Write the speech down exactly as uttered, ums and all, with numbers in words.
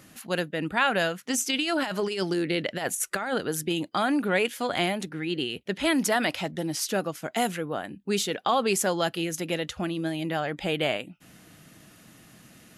would have been proud of, the studio heavily alluded that Scarlett was being ungrateful and greedy. The pandemic had been a struggle for everyone. We should all be so lucky as to get a twenty million dollars payday.